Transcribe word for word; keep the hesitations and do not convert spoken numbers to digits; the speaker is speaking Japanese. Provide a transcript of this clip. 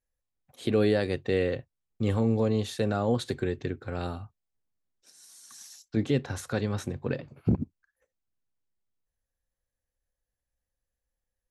拾い上げて、日本語にして直してくれてるから、すげえ助かりますね、これ。